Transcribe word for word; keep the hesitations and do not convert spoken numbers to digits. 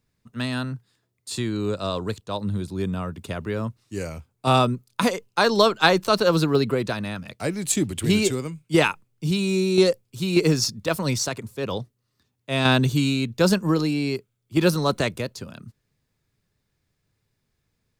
man to uh, Rick Dalton, who is Leonardo DiCaprio. Yeah. Um, I I loved. I thought that was a really great dynamic. I did too. Between he, the two of them. Yeah. He he is definitely second fiddle, and he doesn't really he doesn't let that get to him.